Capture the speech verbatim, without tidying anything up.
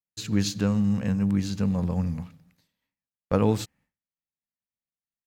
wisdom and wisdom alone, Lord. But also